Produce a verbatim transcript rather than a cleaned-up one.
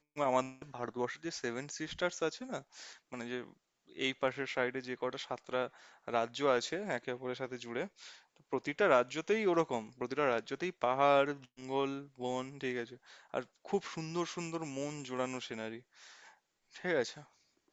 আমাদের ভারতবর্ষে যে সেভেন সিস্টার্স আছে না, মানে যে এই পাশের সাইডে যে কটা সাতটা রাজ্য আছে একে অপরের সাথে জুড়ে, তো প্রতিটা রাজ্যতেই ওরকম, প্রতিটা রাজ্যতেই পাহাড় জঙ্গল বন, ঠিক আছে, আর খুব সুন্দর সুন্দর মন জোড়ানো সিনারি, ঠিক আছে।